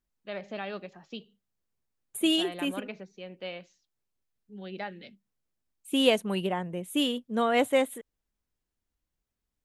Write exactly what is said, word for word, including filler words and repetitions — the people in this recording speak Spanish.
debe ser algo que es así. O sea, Sí, el sí, amor sí. que se siente es muy grande. Sí, es muy grande. Sí, no, ese es